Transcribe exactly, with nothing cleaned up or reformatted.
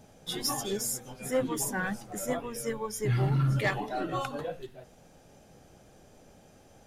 Justice, zéro cinq zéro zéro zéro Gare de Lyon.